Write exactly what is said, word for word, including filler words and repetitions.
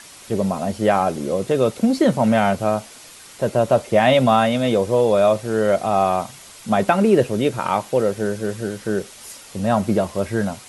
这个马来西亚旅游，这个通信方面它它它它便宜吗？因为有时候我要是啊、呃、买当地的手机卡，或者是是是是怎么样比较合适呢？